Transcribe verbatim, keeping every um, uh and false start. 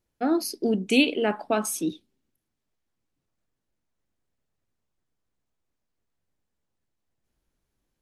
ou D, la Croatie?